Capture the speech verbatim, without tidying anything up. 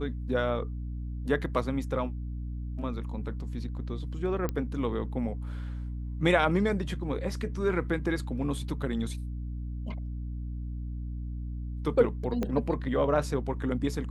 pues, ya, ya que pasé mis traumas del contacto físico y todo eso, pues yo de repente lo veo como, mira, a mí me han dicho como, es que tú de repente eres como un osito cariñosito, pero por, no porque yo abrace o porque lo empiece el